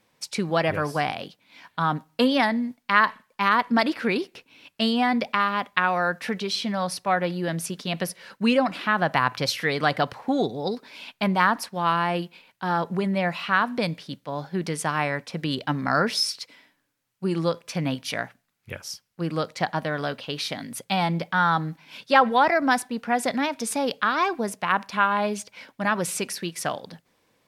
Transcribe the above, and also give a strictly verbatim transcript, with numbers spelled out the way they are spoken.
to whatever yes. way. Um, and at at Muddy Creek and at our traditional Sparta U M C campus, we don't have a baptistry like a pool. And that's why uh, when there have been people who desire to be immersed, we look to nature. Yes. We look to other locations. And um, yeah, water must be present. And I have to say, I was baptized when I was six weeks old.